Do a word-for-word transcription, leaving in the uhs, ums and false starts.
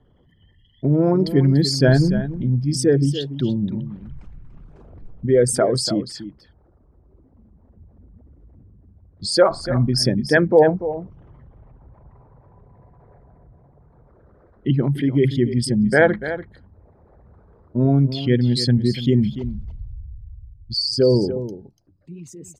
Und wir müssen in diese Richtung, wie es aussieht. So, ein bisschen Tempo. Ich umfliege hier diesen Berg. Und hier müssen wir hin. So. Dies ist